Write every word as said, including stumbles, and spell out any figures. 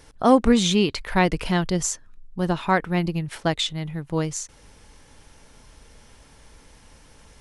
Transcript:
"Oh, Brigitte!" cried the Countess, with a heart-rending inflection in her voice.